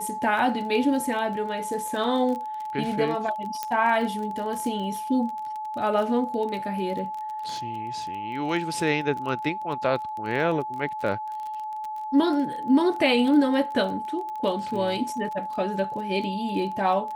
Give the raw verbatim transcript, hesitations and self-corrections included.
citado, e mesmo assim ela abriu uma exceção e me deu uma vaga de estágio. Então, assim, isso alavancou minha carreira. Sim, sim. E hoje você ainda mantém contato com ela? Como é que tá? Man- Mantenho, não é tanto quanto Sim. antes, até por causa da correria e tal.